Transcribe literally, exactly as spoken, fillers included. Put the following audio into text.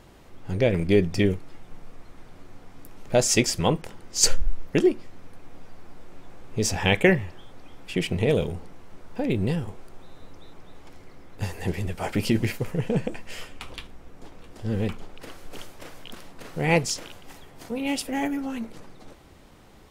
I'm getting good too. Past six months? Really? He's a hacker? Fusion Halo. How do you know? I've never been to barbecue before. Alright. Rads. Winners for everyone.